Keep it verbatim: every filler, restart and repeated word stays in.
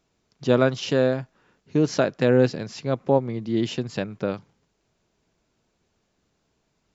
Jalan Shaer Hillside Terrace and Singapore Mediation Centre